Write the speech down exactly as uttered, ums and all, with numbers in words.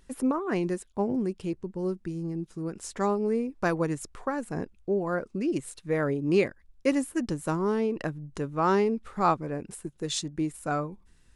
His mind is only capable of being influenced strongly by what is present or at least very near. It is the design of divine providence that this should be so.